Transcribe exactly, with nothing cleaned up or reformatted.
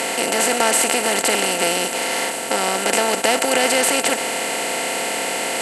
जैसे मासी के घर चली गई, आ, मतलब होता है पूरा जैसे ही छुट्टी